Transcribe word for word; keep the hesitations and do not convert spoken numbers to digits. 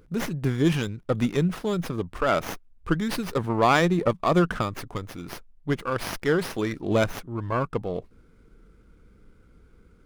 This division of the influence of the press produces a variety of other consequences, which are scarcely less remarkable.